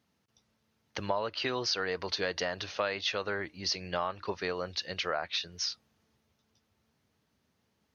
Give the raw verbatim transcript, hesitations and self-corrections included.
The molecules are able to identify each other using non-covalent interactions.